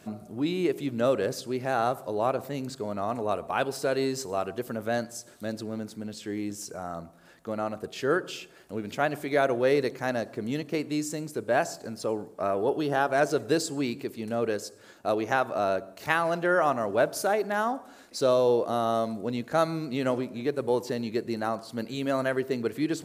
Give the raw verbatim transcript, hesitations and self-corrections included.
We, if you've noticed, we have a lot of things going on, a lot of Bible studies, a lot of different events, men's and women's ministries um, going on at the church. And we've been trying to figure out a way to kind of communicate these things the best. And so uh, what we have as of this week, if you noticed, uh, we have a calendar on our website now. So um, when you come, you know, we, you get the bulletin, you get the announcement, email and everything. But if you just